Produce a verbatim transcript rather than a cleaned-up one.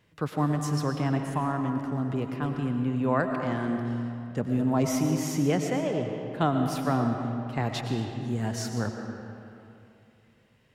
Performances Organic Farm in Columbia County in New York, and W N Y C C S A comes from Katchke. Yes, we're